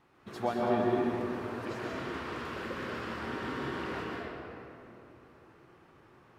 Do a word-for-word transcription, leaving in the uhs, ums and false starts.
It's one, two.